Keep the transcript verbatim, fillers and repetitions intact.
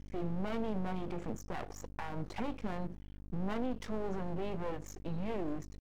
through many, many different steps and taken many tools and levers used